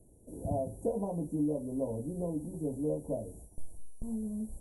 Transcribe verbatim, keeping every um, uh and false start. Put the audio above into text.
Uh, tell them how much you love the Lord. You know, you just love Christ. I love